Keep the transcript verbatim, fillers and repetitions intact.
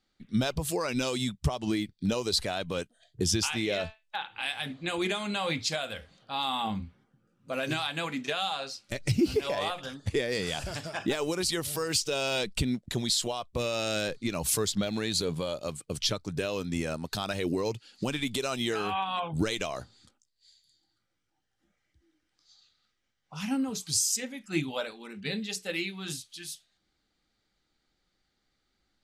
met before? I know you probably know this guy, but is this the? I, yeah, uh, I, I, no, we don't know each other. Um, but I know I know what he does. I know yeah, of him. Yeah, yeah, yeah. Yeah. What is your first? Uh, can can we swap? Uh, you know, first memories of uh, of of Chuck Liddell in the uh, McConaughey world. When did he get on your uh, radar? I don't know specifically what it would have been. Just that he was just.